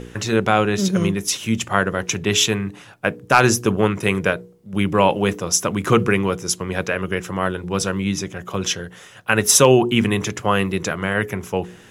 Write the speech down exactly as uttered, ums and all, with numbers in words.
about it. Mm-hmm. I mean, it's a huge part of our tradition. Uh, that is the one thing that we brought with us, that we could bring with us when we had to emigrate from Ireland, was our music, our culture. And it's so even intertwined into American folk.